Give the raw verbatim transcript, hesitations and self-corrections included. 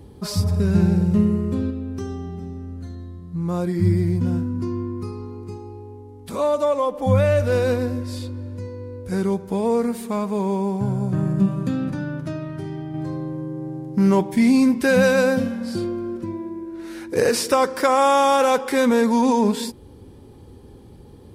Marina, todo lo puedes, pero por favor, no pintes esta cara que me gusta.